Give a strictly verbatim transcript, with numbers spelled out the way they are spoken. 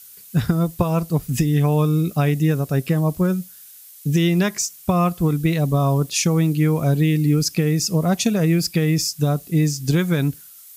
part of the whole idea that I came up with. The next part will be about showing you a real use case, or actually a use case that is driven